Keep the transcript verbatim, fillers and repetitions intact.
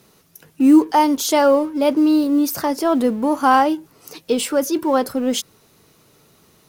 Yuan Shao, l'administrateur de Bohai, est choisi pour être le chef.